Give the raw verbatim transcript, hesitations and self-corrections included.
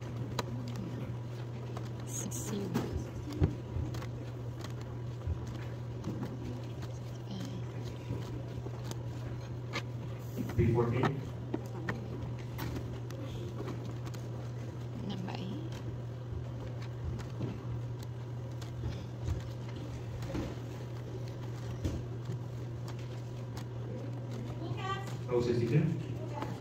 sixty. B fourteen. O sixty-two.